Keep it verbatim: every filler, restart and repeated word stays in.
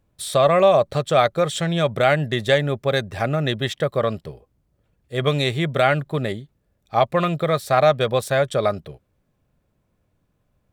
ସରଳ ଅଥଚ ଆକର୍ଷଣୀୟ ବ୍ରାଣ୍ଡ ଡିଜାଇନ୍ ଉପରେ ଧ୍ୟାନ ନିବିଷ୍ଟ କରନ୍ତୁ, ଏବଂ ଏହି ବ୍ରାଣ୍ଡକୁ ନେଇ ଆପଣଙ୍କର ସାରା ବ୍ୟବସାୟ ଚଲାନ୍ତୁ ।